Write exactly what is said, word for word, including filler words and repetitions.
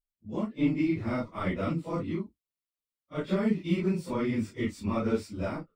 What indeed have I done for you? A child even soils its mother's lap.